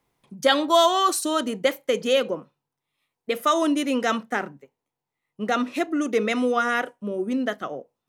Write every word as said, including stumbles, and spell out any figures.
Jangowo soodi defte jeegom ɗe fawndiri ngam tarde, ngam heblude memoir mo windata o.